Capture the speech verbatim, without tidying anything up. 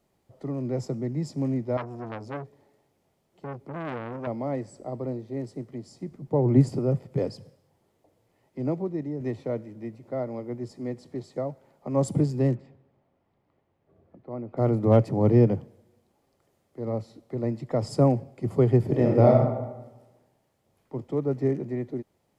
patrono dessa belíssima unidade de lazer, que amplia ainda mais a abrangência em princípio paulista da FIPESP. E não poderia deixar de dedicar um agradecimento especial ao nosso presidente, Antônio Carlos Duarte Moreira, pela, pela indicação que foi referendada por toda a diretoria.